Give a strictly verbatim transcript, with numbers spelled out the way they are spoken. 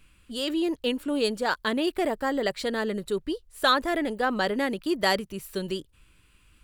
Avian influenza అనేక రకాల లక్షణాలను చూపి సాధారణంగా మరణానికి దారితీస్తుంది.